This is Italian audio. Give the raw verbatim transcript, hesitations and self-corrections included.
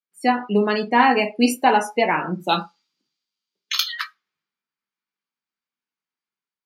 l'umanità riacquista la speranza.